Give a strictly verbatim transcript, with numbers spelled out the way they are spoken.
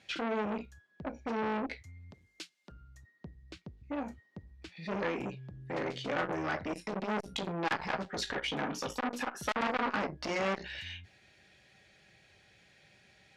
truly, I think, yeah, very, very cute. I really like these. And these do not have a prescription on them. So some, some of them I did